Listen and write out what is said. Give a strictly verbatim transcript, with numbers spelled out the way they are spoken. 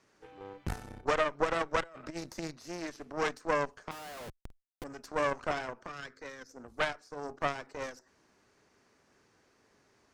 What up, what up, what up, B T G? It's your boy twelve Kyle from the twelve Kyle podcast and the Rap Soul podcast.